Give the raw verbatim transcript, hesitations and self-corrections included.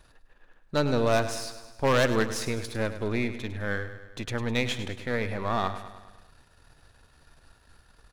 Nonetheless, poor Edward seems to have believed in her determination to carry him off.